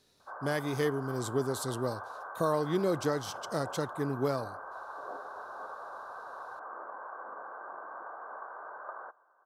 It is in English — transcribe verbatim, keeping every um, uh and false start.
Maggie Haberman is with us as well. Carl, you know Judge uh, Chutkan well.